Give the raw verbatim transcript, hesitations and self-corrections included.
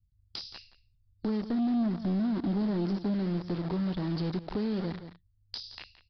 Weza n'amazima ng'erangi zoona niziruga omu rangi erikwera.